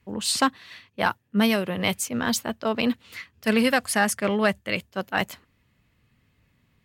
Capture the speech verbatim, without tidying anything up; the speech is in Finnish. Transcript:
koulussa ja mä jouduin etsimään sitä tovin. Tuo oli hyvä, kun sä äsken luettelit tota, että